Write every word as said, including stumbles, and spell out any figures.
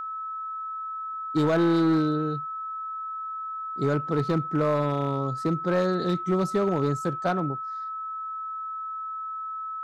Igual, igual, por ejemplo, siempre el, el club ha sido como bien cercano, po.